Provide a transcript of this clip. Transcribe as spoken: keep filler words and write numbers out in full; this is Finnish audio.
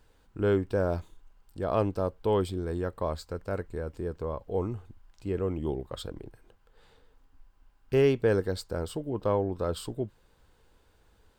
löytää ja antaa toisille, jakaa sitä tärkeää tietoa, on tiedon julkaiseminen. Ei pelkästään sukutaulu tai suku